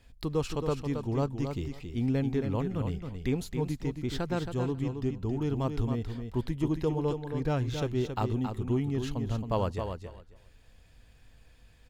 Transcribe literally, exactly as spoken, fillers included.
ত্রয়োদশ শতাব্দীর গোড়ার দিকে ইংল্যান্ডের লন্ডনে টেমস নদীতে পেশাদার জলবিদদের দৌড়ের মাধ্যমে প্রতিযোগিতামূলক ক্রীড়া হিসাবে আধুনিক রোয়িংয়ের সন্ধান পাওয়া যায়।